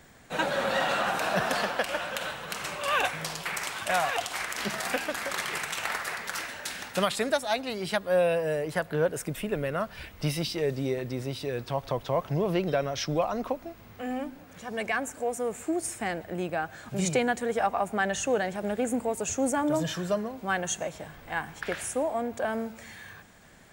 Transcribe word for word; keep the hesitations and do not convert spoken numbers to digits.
Ja. Sag mal, stimmt das eigentlich? Ich habe äh, ich hab gehört, es gibt viele Männer, die sich, äh, die, die sich äh, Talk, Talk, Talk nur wegen deiner Schuhe angucken. Mhm. Ich habe eine ganz große Fußfan-Liga. Und die stehen natürlich auch auf meine Schuhe. Denn ich habe eine riesengroße Schuhsammlung. Das ist eine Schuhsammlung? Meine Schwäche, ja, ich gebe es zu. Und ähm,